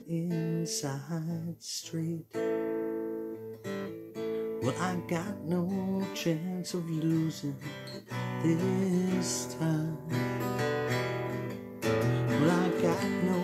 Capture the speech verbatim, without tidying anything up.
inside street. Well, I got no chance of losing this time. Well, I got no